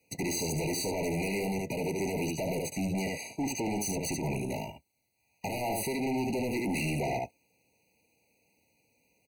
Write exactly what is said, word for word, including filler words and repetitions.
kdy se zde rysovali miliony televiziových tablet týdně, už to nic nepřipomíná. Reál firmy nikdo nevyužívá.